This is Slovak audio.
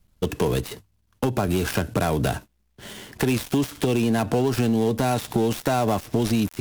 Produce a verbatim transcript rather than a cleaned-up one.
Odpoveď. Opak je však pravda. Kristus, ktorý na položenú otázku ostáva v pozícii